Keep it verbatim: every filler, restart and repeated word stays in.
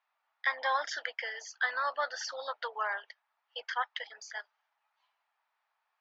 And also because I know about the soul of the world, he thought to himself.